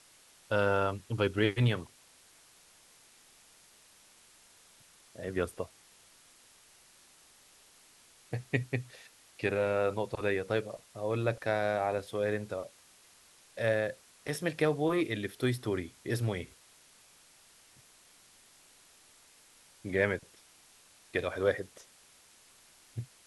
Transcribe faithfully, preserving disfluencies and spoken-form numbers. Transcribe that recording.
آه فايبرينيوم. عيب يا اسطى. كده نقطة ليا. طيب هقول لك آه، على سؤال انت بقى. آه اسم الكاوبوي اللي في توي ستوري اسمه ايه؟ جامد. كده واحد واحد.